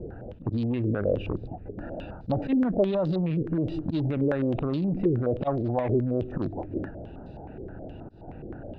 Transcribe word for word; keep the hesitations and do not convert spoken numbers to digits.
її збереження. Масивно пов'язаний із землею українців звертав увагу Мовчук.